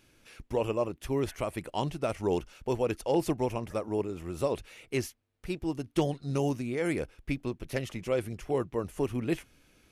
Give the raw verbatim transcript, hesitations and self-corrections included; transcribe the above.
brought a lot of tourist traffic onto that road. But what it's also brought onto that road as a result is people that don't know the area, people potentially driving toward Burntfoot who literally